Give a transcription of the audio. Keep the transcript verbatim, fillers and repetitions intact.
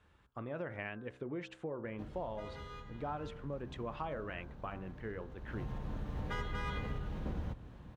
On the other hand, if the wished-for rain falls, the god is promoted to a higher rank by an imperial decree.